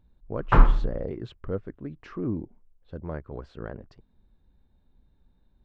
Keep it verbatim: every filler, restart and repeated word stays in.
"What you say is perfectly true," said Michael with serenity.